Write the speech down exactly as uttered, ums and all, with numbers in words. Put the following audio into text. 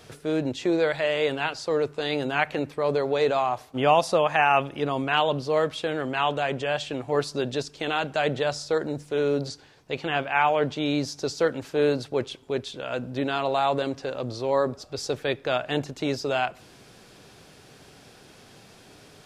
food and chew their hay and that sort of thing, and that can throw their weight off. You also have, you know, malabsorption or maldigestion, horses that just cannot digest certain foods. They can have allergies to certain foods which, which uh, do not allow them to absorb specific uh, entities of that